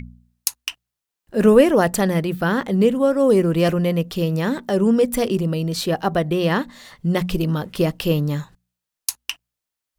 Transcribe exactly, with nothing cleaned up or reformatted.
Rũĩ rwa Tana River nĩruo rũĩ rũrĩa rũnene Kenya rumĩte irĩma-inĩ cia Aberdare na kĩrĩma kĩa Kenya.